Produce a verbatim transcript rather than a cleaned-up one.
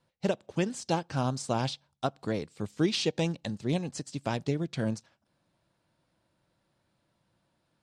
Hit up quince.com slash upgrade for free shipping and three sixty-five day returns.